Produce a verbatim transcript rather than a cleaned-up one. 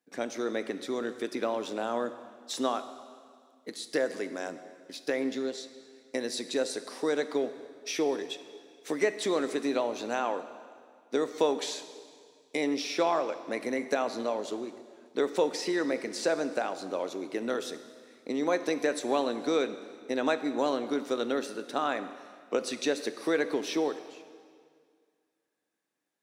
the country are making two hundred fifty dollars an hour. It's not, it's deadly, man. It's dangerous, and it suggests a critical shortage. Forget two hundred fifty dollars an hour. There are folks in Charlotte making eight thousand dollars a week. There are folks here making seven thousand dollars a week in nursing. And you might think that's well and good, and it might be well and good for the nurse at the time, but it suggests a critical shortage.